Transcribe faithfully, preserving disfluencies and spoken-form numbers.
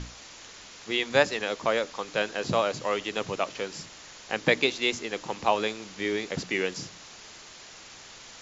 We invest in the acquired content as well as original productions, and package this in a compelling viewing experience.